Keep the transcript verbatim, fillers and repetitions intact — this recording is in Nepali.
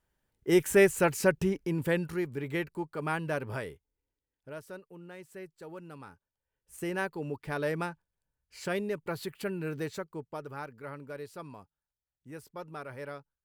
एक सय सतसट्ठी इन्फेन्ट्री ब्रिगेडको कमान्डर भए र सन् उन्नाइस सय चौवन्नमा सेनाको मुख्यालयमा सैन्य प्रशिक्षण निर्देशकको पदभार ग्रहण गरेसम्म यस पदमा रहेर